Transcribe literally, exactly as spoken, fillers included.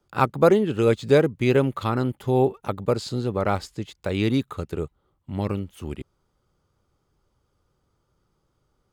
اکبرٕنۍ رٲچھ در بیرم خانن تھوو اکبر سٕنٛز وراثتٕچ تیٲری خٲطرٕ مۄرُن ژوٗرِ۔